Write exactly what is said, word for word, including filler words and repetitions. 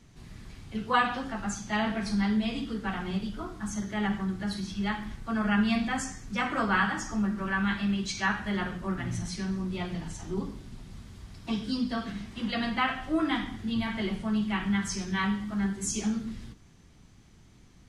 El cuarto, capacitar al personal médico y paramédico acerca de la conducta suicida con herramientas ya probadas como el programa M H G A P de la Organización Mundial de la Salud. El quinto, implementar una línea telefónica nacional con atención